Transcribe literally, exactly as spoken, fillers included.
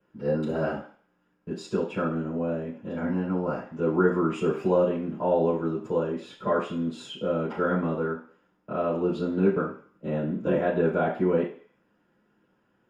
then uh, it's still turning away. Turning away. The rivers are flooding all over the place. Carson's uh, grandmother uh, lives in New Bern, and they had to evacuate